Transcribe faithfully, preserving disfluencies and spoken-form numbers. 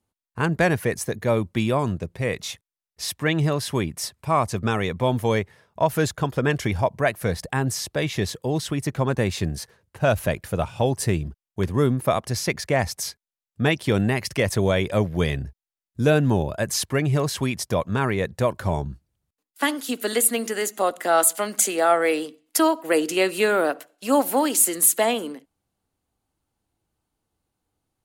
and benefits that go beyond the pitch. Spring Hill Suites, part of Marriott Bonvoy, offers complimentary hot breakfast and spacious all-suite accommodations, perfect for the whole team, with room for up to six guests. Make your next getaway a win. Learn more at spring hill suites dot marriott dot com. Thank you for listening to this podcast from T R E, Talk Radio Europe, your voice in Spain.